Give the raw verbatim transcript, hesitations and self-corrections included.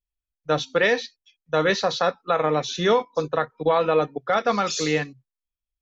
després d'haver cessat la relació contractual de l'advocat amb el client.